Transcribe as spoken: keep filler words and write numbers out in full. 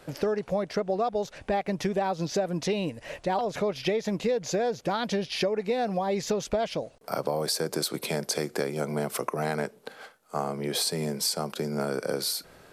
thirty-point triple-doubles back in two thousand seventeen. Dallas coach Jason Kidd says Doncic showed again why he's so special. I've always said this, we can't take that young man for granted. Um, you're seeing something that as